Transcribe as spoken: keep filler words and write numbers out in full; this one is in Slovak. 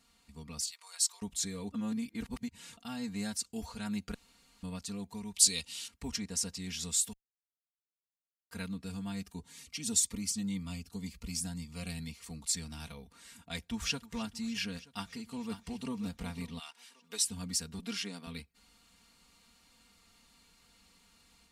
v oblasti boja s korupciou, aj viac ochrany pre oznamovateľov korupcie. Počíta sa tiež zo sto kradnutého majetku, či so sprísnením majetkových priznaní verejných funkcionárov. Aj tu však platí, že akékoľvek podrobné pravidlá, bez toho, aby sa dodržiavali,